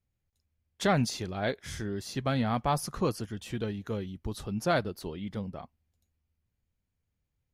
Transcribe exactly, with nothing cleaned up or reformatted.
站起来是西班牙巴斯克自治区的一个已不存在的左翼政党。